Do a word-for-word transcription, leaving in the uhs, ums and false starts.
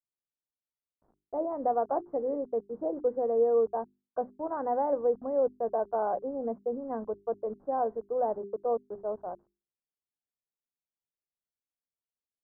Täiendava katsega üritati selgusele jõuda, kas punane värv võib mõjutada ka inimeste hinnangut potentsiaalse tuleviku tootluse osas.